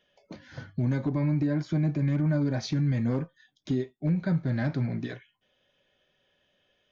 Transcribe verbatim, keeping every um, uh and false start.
Una Copa Mundial suele tener una duración menor que un campeonato mundial.